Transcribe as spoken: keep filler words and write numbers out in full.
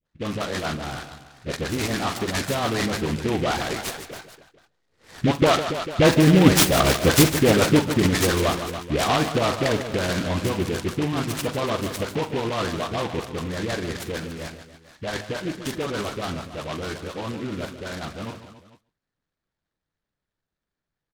jonka elämää, että siihen astinen saaliimme tuntuu vähäiseltä. Mutta täytyy muistaa, että sitkeällä tutkimisella ja aikaa käyttäen on sovitettu tuhansista palasista koko lailla aukottomia järjestelmiä, ja että yksi todella kannattava löytö on yllättäen antanut